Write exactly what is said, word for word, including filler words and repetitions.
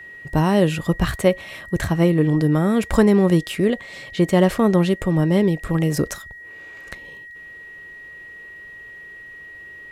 Pas, je repartais au travail le lendemain, je prenais mon véhicule, j'étais à la fois un danger pour moi-même et pour les autres.